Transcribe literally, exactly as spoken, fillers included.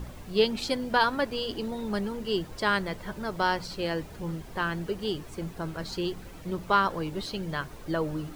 ꯌꯦꯡꯁꯤꯟꯕ ꯑꯃꯗꯤ ꯏꯃꯨꯡ ꯃꯅꯨꯡꯒꯤ ꯆꯥꯅ ꯊꯛꯅꯕ ꯁꯦꯜ ꯊꯨꯝ ꯇꯥꯟꯕꯒꯤ ꯁꯤꯟꯐꯝ ꯑꯁꯤ ꯅꯨꯄꯥ ꯑꯣꯏꯕꯁꯤꯡꯅ ꯂꯧꯏ꯫